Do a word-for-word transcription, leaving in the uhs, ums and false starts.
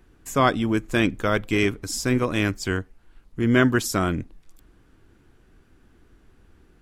thought you would think God gave a single answer. Remember, son,